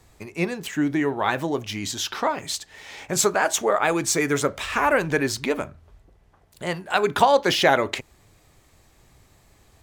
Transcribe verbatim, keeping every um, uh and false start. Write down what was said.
and in and through the arrival of Jesus Christ. And so that's where I would say there's a pattern that is given. And I would call it the shadow kingdom.